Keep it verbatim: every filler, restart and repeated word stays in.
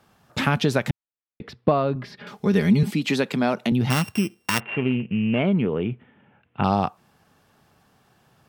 patches that can fix bugs, or there are new features that come out, and you have to actually manually uh,